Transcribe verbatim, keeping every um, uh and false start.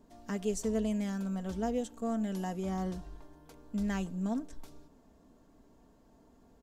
Aquí estoy delineándome los labios con el labial Night Month.